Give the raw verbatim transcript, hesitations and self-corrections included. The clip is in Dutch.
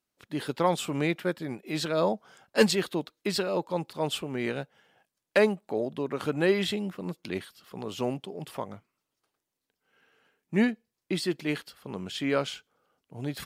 die getransformeerd werd in Israël en zich tot Israël kan transformeren, enkel door de genezing van het licht van de zon te ontvangen. Nu is dit licht van de Messias nog niet